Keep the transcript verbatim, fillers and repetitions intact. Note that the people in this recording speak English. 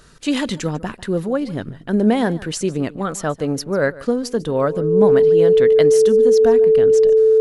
She had to draw back to avoid him, and the man, perceiving at once how things were, closed the door the moment he entered and stood with his back against it.